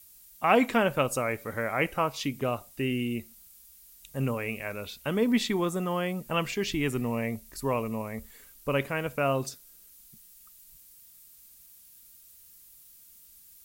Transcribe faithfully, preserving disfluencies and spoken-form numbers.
I kind of felt sorry for her. I thought she got the annoying edit, and maybe she was annoying, and I'm sure she is annoying because we're all annoying, but I kind of felt